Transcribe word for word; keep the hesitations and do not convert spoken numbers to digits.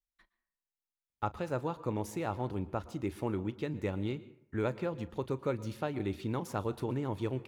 Après avoir commencé à rendre une partie des fonds le week-end dernier, le hacker du protocole DeFi les Finances a retourné environ